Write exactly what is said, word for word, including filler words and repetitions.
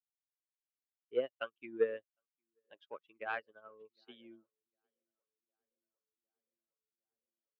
Yeah, thank you. Uh, thanks for watching, guys, and I'll see you